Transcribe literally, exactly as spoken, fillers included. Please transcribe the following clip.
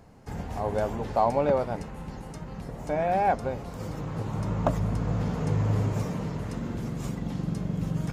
เอาแบบลูกเต๋ามาเลยว่าท่านแซ่บเลย